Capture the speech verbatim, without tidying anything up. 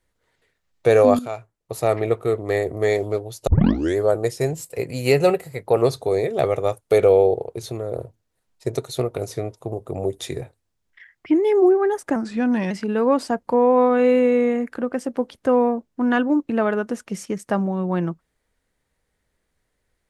Pero Mm. ajá, o sea, a mí lo que me, me, me gusta de Evanescence, eh, y es la única que conozco, eh, la verdad, pero es una, siento que es una canción como que muy chida. Tiene muy buenas canciones y luego sacó, eh, creo que hace poquito, un álbum y la verdad es que sí está muy bueno.